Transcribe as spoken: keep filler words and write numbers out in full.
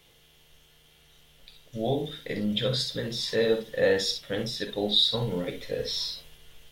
Wolf and Justman served as principal songwriters.